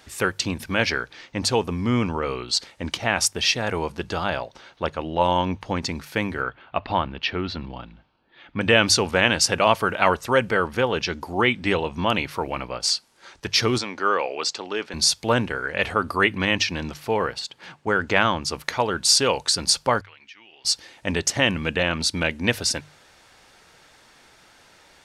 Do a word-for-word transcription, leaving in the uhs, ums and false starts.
thirteenth measure, until the moon rose and cast the shadow of the dial, like a long pointing finger, upon the chosen one. Madame Sylvanus had offered our threadbare village a great deal of money for one of us. The chosen girl was to live in splendor at her great mansion in the forest, wear gowns of colored silks and sparkling jewels, and attend Madame's magnificent